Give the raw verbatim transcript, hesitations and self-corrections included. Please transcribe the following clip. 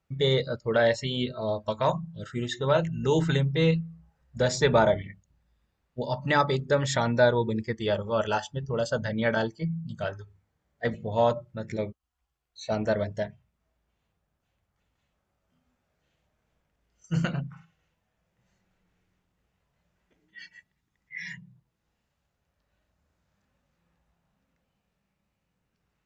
पे थोड़ा ऐसे ही अ, पकाओ, और फिर उसके बाद लो फ्लेम पे दस से बारह मिनट, वो अपने आप एकदम शानदार वो बन के तैयार होगा, और लास्ट में थोड़ा सा धनिया डाल के निकाल दो भाई, बहुत मतलब शानदार बनता है।